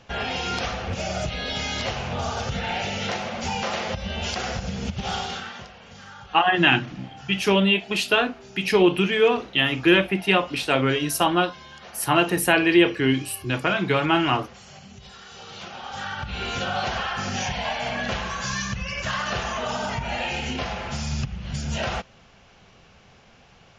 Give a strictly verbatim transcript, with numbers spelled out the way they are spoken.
Aynen. Birçoğunu yıkmışlar, birçoğu duruyor. Yani grafiti yapmışlar böyle. İnsanlar sanat eserleri yapıyor üstünde falan. Görmen lazım.